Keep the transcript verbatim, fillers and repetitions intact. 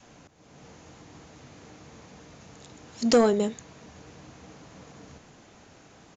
в доме